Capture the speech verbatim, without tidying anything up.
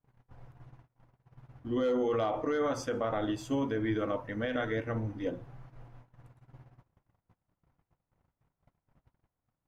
Luego la prueba se paralizó debido a la Primera Guerra Mundial.